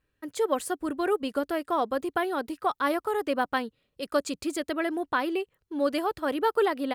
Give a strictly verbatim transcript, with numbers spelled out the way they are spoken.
ପାଞ୍ଚ ବର୍ଷ ପୂର୍ବରୁ ବିଗତ ଏକ ଅବଧି ପାଇଁ ଅଧିକ ଆୟକର ଦେବା ପାଇଁ ଏକ ଚିଠି ଯେତେବେଳେ ମୁଁ ପାଇଲି, ମୋ ଦେହ ଥରିବାକୁ ଲାଗିଲା।